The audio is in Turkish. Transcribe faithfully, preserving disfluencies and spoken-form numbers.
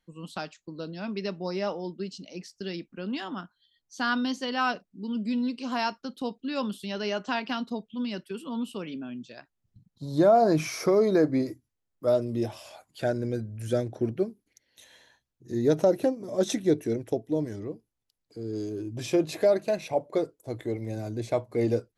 uzun saç kullanıyorum. Bir de boya olduğu için ekstra yıpranıyor ama sen mesela bunu günlük hayatta topluyor musun ya da yatarken toplu mu yatıyorsun? Onu sorayım önce. Yani şöyle bir ben bir kendime düzen kurdum. E, yatarken açık yatıyorum, toplamıyorum. E, dışarı çıkarken şapka takıyorum genelde. Şapkayla